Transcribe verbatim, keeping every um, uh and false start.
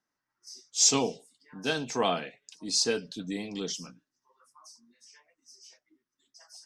“So, then try,” he said to the Englishman.